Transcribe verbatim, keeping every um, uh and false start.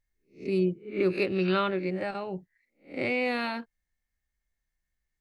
Tùy điều kiện mình lo được đến đâu. Thế à,